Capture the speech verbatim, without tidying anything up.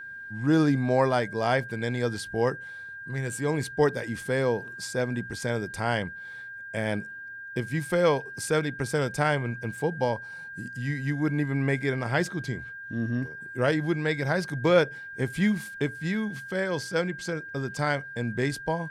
really more like life than any other sport. I mean, it's the only sport that you fail seventy percent of the time. And if you fail seventy percent of the time in, in football, you, you wouldn't even make it in a high school team, mm-hmm. right? You wouldn't make it in high school. But if you if you fail seventy percent of the time in baseball,